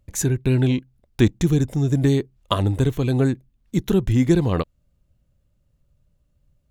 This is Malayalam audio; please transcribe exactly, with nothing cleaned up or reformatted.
ടാക്സ് റിട്ടേണിൽ തെറ്റ് വരുത്തുന്നതിന്റെ അനന്തരഫലങ്ങൾ ഇത്ര ഭീകരമാണോ?